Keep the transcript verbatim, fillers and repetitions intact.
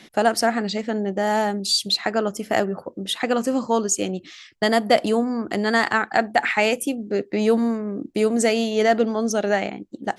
فلا بصراحة أنا شايفة إن ده مش مش حاجة لطيفة قوي، خ- مش حاجة لطيفة خالص يعني. إن أنا أبدأ يوم، إن أنا أ- أبدأ حياتي ب- بيوم بيوم زي ده بالمنظر ده يعني. لا.